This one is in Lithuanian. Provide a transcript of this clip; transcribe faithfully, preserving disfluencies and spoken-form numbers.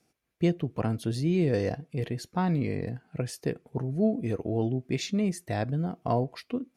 Pietų Prancūzijoje ir Ispanijoje rasti urvų ir uolų piešiniai stebina aukštu